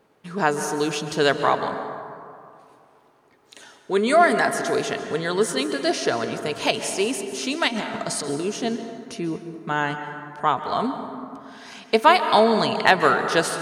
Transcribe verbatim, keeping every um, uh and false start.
who has a solution to their problem. When you're in that situation, when you're listening to this show and you think, hey, Stace, she might have a solution to my problem, if I only ever just